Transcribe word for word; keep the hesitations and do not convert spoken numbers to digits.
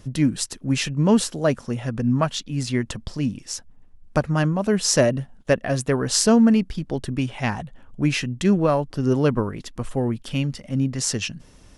deduced we should most likely have been much easier to please. But my mother said that as there were so many people to be had, we should do well to deliberate before we came to any decision.